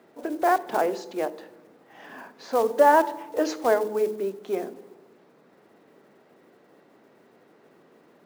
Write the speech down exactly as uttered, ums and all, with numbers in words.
been baptized yet. So that is where we begin.